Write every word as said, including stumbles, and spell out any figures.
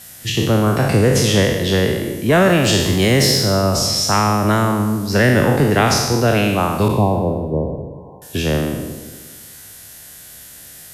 ešte poviem len také veci, že, že ja verím, že dnes sa nám zrejme opäť raz podarí vám dokázať, že